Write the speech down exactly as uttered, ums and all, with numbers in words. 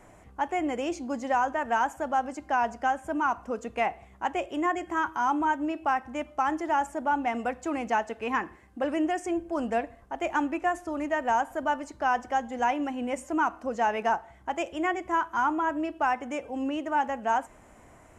ਅਤੇ ਨਰੇਸ਼ ਗੁਜਰਾਲ ਦਾ ਰਾਜ ਸਭਾ ਵਿੱਚ ਕਾਰਜਕਾਲ ਸਮਾਪਤ ਹੋ ਚੁੱਕਾ ਹੈ ਅਤੇ ਇਹਨਾਂ ਦੀ ਥਾਂ ਆਮ ਆਦਮੀ ਪਾਰਟੀ ਦੇ ਪੰਜ ਰਾਜ ਸਭਾ ਮੈਂਬਰ ਚੁਣੇ ਜਾ ਚੁੱਕੇ ਹਨ। ਬਲਵਿੰਦਰ ਸਿੰਘ ਭੁੰਦੜ ਅਤੇ ਅੰਬਿਕਾ ਸੋਨੀ ਦਾ ਰਾਜ ਸਭਾ ਵਿੱਚ ਕਾਰਜਕਾਲ ਜੁਲਾਈ ਮਹੀਨੇ ਸਮਾਪਤ ਹੋ ਜਾਵੇਗਾ ਅਤੇ ਇਹਨਾਂ ਦੀ ਥਾਂ ਆਮ ਆਦਮੀ ਪਾਰਟੀ ਦੇ ਉਮੀਦਵਾਰ ਦਾ ਰਾਜ